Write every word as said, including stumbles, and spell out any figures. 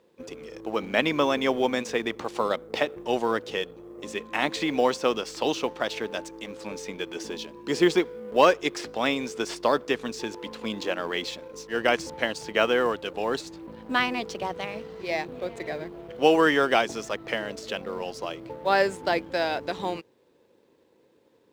it. But when many millennial women say they prefer a pet over a kid, is it actually more so the social pressure that's influencing the decision? Because here's the, what explains the stark differences between generations? Your guys' parents together or divorced? Mine are together. Yeah, both together. What were your guys' like parents' gender roles like? Was like the, the home